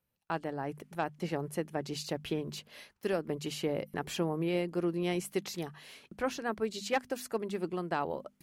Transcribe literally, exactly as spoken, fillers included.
Adelaide dwa tysiące dwudziesty piąty, który odbędzie się na przełomie grudnia i stycznia. Proszę nam powiedzieć, jak to wszystko będzie wyglądało.